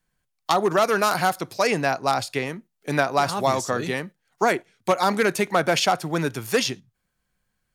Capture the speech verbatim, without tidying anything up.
I would rather not have to play in that last game, in that last yeah, wild card game. Right. But I'm going to take my best shot to win the division.